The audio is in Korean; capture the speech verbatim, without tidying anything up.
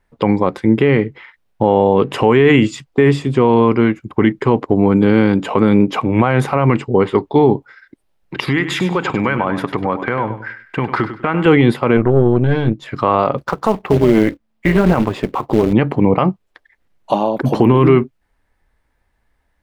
것 같은 게, 어, 저의 이십 대 시절을 좀 돌이켜 보면은 저는 정말 사람을 좋아했었고, 주위에 친구가 정말 많이 있었던 것 같아요. 좀 극단적인 사례로는 제가 카카오톡을 일 년에 한 번씩 바꾸거든요, 번호랑. 아, 그 번호를 번호를